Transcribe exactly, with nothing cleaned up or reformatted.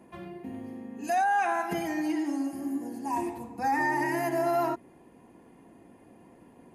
Loving you is like a battle.